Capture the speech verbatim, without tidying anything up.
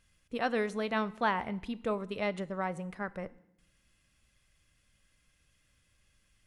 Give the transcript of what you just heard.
The others lay down flat and peeped over the edge of the rising carpet.